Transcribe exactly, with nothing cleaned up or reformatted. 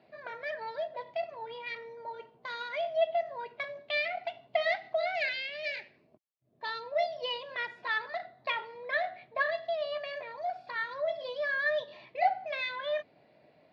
Mà má ngửi được cái mùi hành, mùi tỏi với cái mùi tanh cá chắc chết quá à. Còn quý vị mà sợ mất chồng đó, đối với em em không có sợ quý vị ơi. Lúc nào em